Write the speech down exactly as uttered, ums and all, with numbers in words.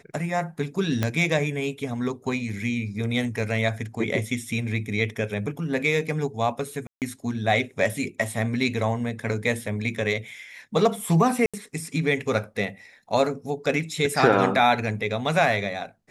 अरे यार बिल्कुल लगेगा ही नहीं कि हम लोग कोई रीयूनियन कर रहे हैं या फिर कोई ऐसी सीन रिक्रिएट कर रहे हैं। बिल्कुल लगेगा कि हम लोग वापस से स्कूल लाइफ वैसी असेंबली ग्राउंड में खड़े होकर असेंबली करें। मतलब सुबह से इस, इस इवेंट को रखते हैं और वो करीब छः अच्छा। सात घंटा आठ घंटे का मजा आएगा यार।